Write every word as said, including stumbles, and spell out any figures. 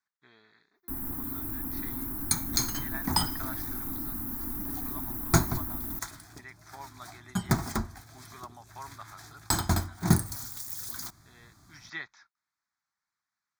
e, şey, gelen arkadaşlarımızın uygulama kullanmadan direkt formla geleceği uygulama form da hazır. E, ücret